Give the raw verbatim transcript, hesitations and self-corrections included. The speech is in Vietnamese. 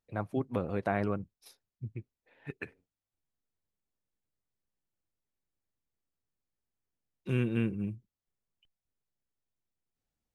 năm phút bở hơi tai luôn. Ừ, ừ, ừ.